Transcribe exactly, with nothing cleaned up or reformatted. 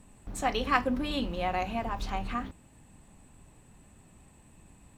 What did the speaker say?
สวัสดีค่ะคุณผู้หญิงมีอะไรให้รับใช้คะ